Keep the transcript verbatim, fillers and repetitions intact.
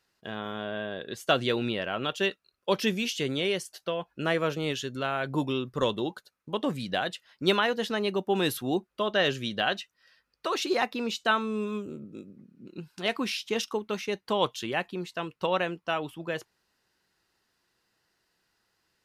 e, Stadia umiera. Znaczy, oczywiście nie jest to najważniejszy dla Google produkt, bo to widać. Nie mają też na niego pomysłu, to też widać. To się jakimś tam, jakąś ścieżką to się toczy, jakimś tam torem ta usługa jest